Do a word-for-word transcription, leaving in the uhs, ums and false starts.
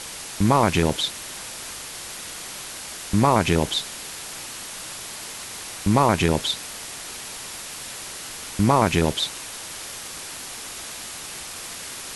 Modules. Modules. Modules. Modules.